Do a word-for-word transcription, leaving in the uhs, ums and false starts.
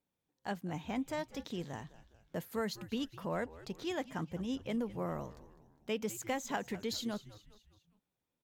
of Magenta Tequila, the first B Corp tequila company in the world. They discuss how traditional